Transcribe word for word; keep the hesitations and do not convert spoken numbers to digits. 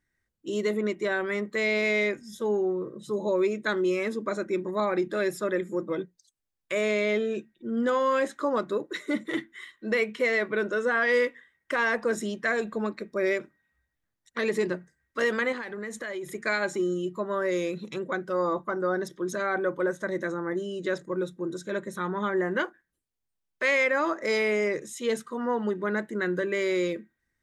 Y definitivamente su, su hobby también, su pasatiempo favorito es sobre el fútbol. Él no es como tú, de que de pronto sabe cada cosita y como que puede, ahí le siento, puede manejar una estadística así como de en cuanto cuando van a expulsarlo, por las tarjetas amarillas, por los puntos que lo que estábamos hablando, pero eh, sí es como muy buena atinándole